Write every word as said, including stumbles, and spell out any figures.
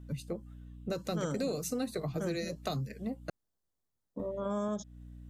の人だったんだけど、うん、その人が外れたんだよね。うん